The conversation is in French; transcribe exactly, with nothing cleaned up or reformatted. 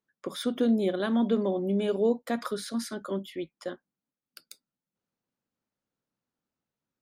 pour soutenir l'amendement numéro quatre cent cinquante-huit.